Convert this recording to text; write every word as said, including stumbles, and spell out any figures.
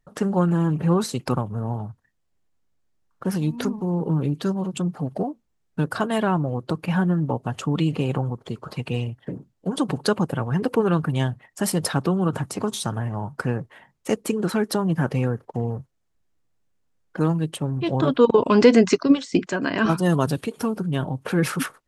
같은 거는 배울 수 있더라고요. 그래서 유튜브, 어, 어, 유튜브로 좀 보고, 그 카메라 뭐 어떻게 하는 뭐가 조리개 이런 것도 있고 되게 엄청 복잡하더라고요. 핸드폰으로는 그냥 사실 자동으로 다 찍어주잖아요. 그 세팅도 설정이 다 되어 있고, 그런 게 좀 어렵, 필터도 언제든지 꾸밀 수 있잖아요. 맞아요, 맞아요. 피터도 그냥 어플로